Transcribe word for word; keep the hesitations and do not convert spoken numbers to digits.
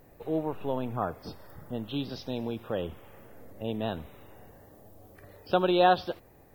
overflowing hearts. In Jesus' name we pray. Amen. Somebody asked